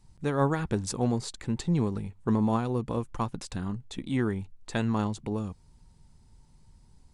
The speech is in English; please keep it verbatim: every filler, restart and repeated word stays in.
There are rapids almost continually from a mile above Prophetstown to Erie, ten miles below.